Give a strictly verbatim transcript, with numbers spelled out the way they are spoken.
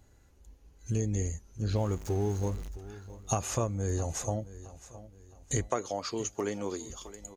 L'aîné, Jean le pauvre, a femme et enfants, et pas grand-chose pour les nourrir.